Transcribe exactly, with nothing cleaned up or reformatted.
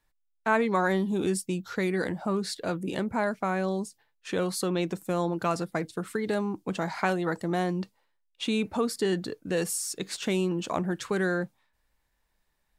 Abby Martin, who is the creator and host of The Empire Files. She also made the film Gaza Fights for Freedom, which I highly recommend. She posted this exchange on her Twitter